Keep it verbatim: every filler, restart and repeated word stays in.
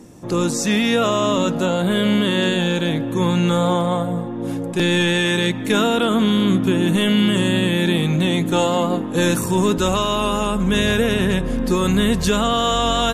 तो ज़ियादा है मेरे गुनाह तेरे करम पे है मेरी निगाह, ए खुदा मेरे तो निजात